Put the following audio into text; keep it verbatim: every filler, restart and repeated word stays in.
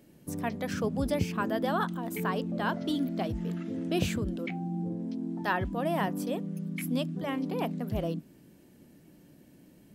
মাঝখানটা সবুজ আর সাদা দেওয়া আর সাইডটা পিঙ্ক টাইপের, বেশ সুন্দর। তারপরে আছে স্নেক প্ল্যান্টের একটা ভ্যারাইটি।